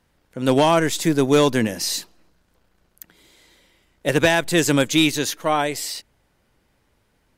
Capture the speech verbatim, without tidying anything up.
from the waters to the wilderness. At the baptism of Jesus Christ,